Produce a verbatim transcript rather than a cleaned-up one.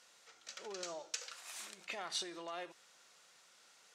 Well, you can't see the label.